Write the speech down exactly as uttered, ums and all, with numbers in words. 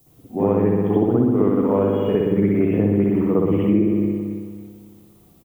was a open protocol specification which is publicly